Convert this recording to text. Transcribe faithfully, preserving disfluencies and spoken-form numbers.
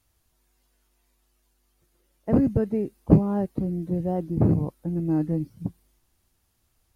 Everybody quiet and ready for an emergency.